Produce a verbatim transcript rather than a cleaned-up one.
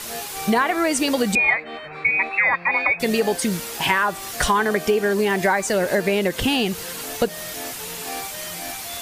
Not everybody's gonna be able to do gonna be able to have Connor McDavid or Leon Draisaitl or Evander Kane, but